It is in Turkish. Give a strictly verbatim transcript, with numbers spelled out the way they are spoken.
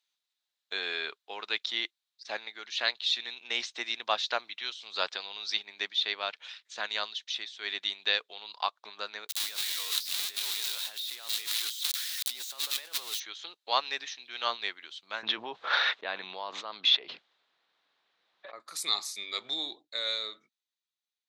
Eee, oradaki seninle görüşen kişinin ne istediğini baştan biliyorsun zaten. Onun zihninde bir şey var. Sen yanlış bir şey söylediğinde onun aklında ne uyanıyor, zihninde ne uyanıyor, her şeyi anlayabiliyorsun. Bir insanla merhabalaşıyorsun, o an ne düşündüğünü anlayabiliyorsun. Bence bu yani muazzam bir şey. Haklısın aslında. Bu, eee